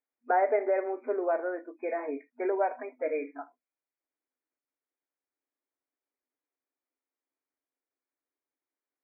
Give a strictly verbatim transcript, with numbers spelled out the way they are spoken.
Va a depender mucho el lugar donde tú quieras ir. ¿Qué lugar te interesa?